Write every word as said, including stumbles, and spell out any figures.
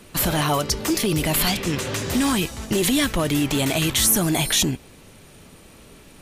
Für Haut und weniger Falten. Neu, Nivea Body D and H Zone Action.